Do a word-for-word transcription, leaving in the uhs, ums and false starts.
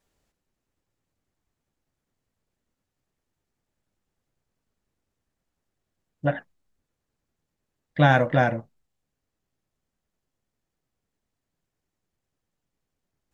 Cla- Claro, claro.